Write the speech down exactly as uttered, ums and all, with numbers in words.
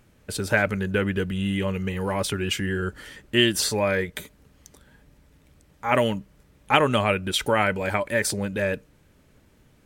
has happened in W W E on the main roster this year. It's like I don't I don't know how to describe like how excellent that